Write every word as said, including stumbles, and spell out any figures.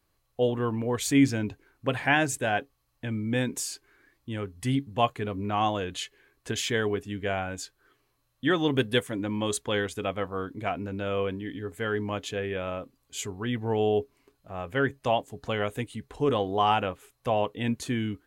older, more seasoned, but has that immense, you know, deep bucket of knowledge to share with you guys. You're a little bit different than most players that I've ever gotten to know, and you're, you're very much a uh, cerebral, uh, very thoughtful player. I think you put a lot of thought into